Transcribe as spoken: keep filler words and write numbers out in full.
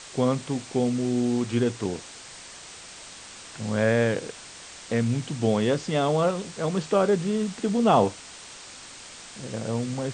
quanto como diretor. Então é, é muito bom. E assim, é uma, é uma história de tribunal. É uma